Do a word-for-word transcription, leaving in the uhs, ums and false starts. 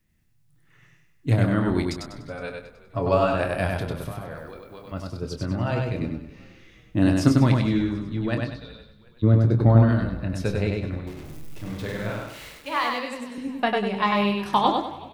Yeah, I remember we talked about it a lot after the fire. What, what must have this been like? And, and at some point, you you went you went to the corner and, and said, "Hey, can we can we check it out?" Yeah, and it was funny. I called